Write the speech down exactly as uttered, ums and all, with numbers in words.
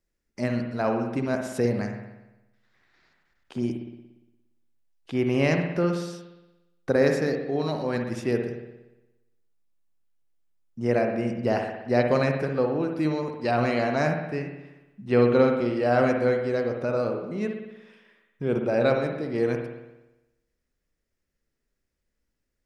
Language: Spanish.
en la última cena. Qui- quinientos trece, uno o veintisiete. Geraldine, ya, ya con esto es lo último, ya me ganaste. Yo creo que ya me tengo que ir a acostar a dormir. Verdaderamente que en